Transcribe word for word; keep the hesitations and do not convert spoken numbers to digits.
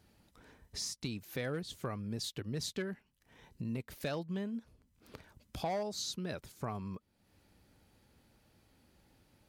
Steve Ferris from Mister Mister, Nick Feldman, Paul Smith from